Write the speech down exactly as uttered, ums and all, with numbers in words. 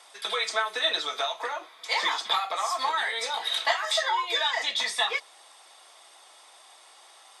The way it's mounted in is with Velcro. Yeah. So you just pop it off. Smart. And there you go. That's actually, you did yourself. Yeah.